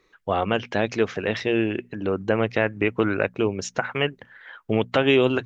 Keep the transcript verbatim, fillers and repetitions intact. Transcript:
وعملت اكل، وفي الاخر اللي قدامك قاعد بياكل الاكل ومستحمل، ومضطر يقول